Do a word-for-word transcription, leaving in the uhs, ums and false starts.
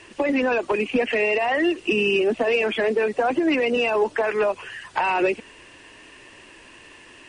Después vino la Policía Federal y no sabíamos realmente lo que estaba haciendo y venía a buscarlo a